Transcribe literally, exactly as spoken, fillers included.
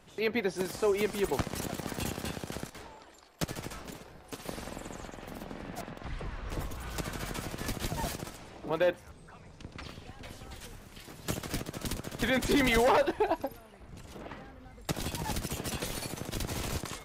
E M P, this is so EMPable. One dead. He didn't see me, what?